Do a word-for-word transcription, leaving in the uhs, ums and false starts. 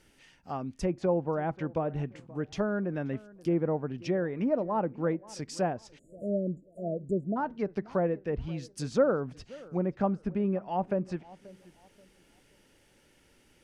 um, takes over after Bud had returned, and then they gave it over to Jerry. And he had a lot of great success and uh, does not get the credit that he's deserved when it comes to being an offensive